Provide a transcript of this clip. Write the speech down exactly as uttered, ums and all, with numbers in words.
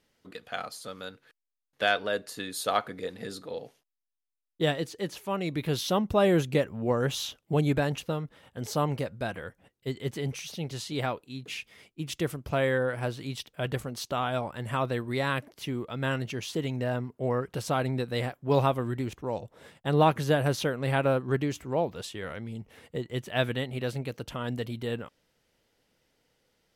get past him, and that led to Saka getting his goal. Yeah, it's it's funny because some players get worse when you bench them, and some get better. It, it's interesting to see how each each different player has each a different style and how they react to a manager sitting them or deciding that they ha- will have a reduced role. And Lacazette has certainly had a reduced role this year. I mean, it, it's evident he doesn't get the time that he did